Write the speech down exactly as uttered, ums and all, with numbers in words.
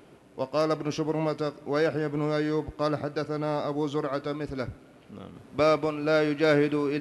وقال ابن شبرمة ويحيى بن أيوب قال حدثنا أبو زرعة مثله. باب لا يجاهد